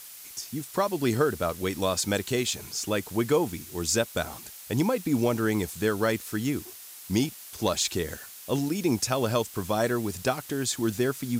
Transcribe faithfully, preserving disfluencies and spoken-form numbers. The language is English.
You've probably heard about weight loss medications like Wegovy or Zepbound, and you might be wondering if they're right for you. Meet PlushCare, a leading telehealth provider with doctors who are there for you